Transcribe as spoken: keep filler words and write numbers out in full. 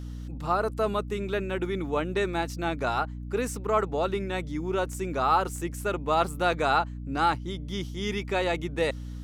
ಭಾರತ ಮತ್ ಇಂಗ್ಲೆಂಡ್ ನಡುವಿನ್ one day ಮ್ಯಾಚ್ನಾಗ Chris broad ಬೌಲಿಂಗ್ನ್ಯಾಗ್ Yuvraj Singh R sixer ಬಾರ್ಸ್ದಾಗ ನಾ ಹಿಗ್ಗಿ ಹೀರಿಕಾಯ್ ಆಗಿದ್ದೆ.